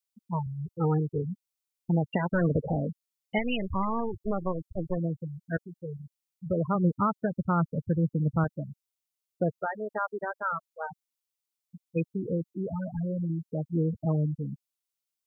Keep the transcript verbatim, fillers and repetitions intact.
um, O M G, and that's gathering of the K. Any and all levels of donation are appreciated. They will help me offset the cost of producing the podcast. So it's buymeacoffee.com slash A T H E R I N E W O M G.